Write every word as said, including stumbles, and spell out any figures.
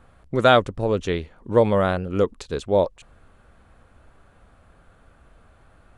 Without apology, Romoran looked at his watch.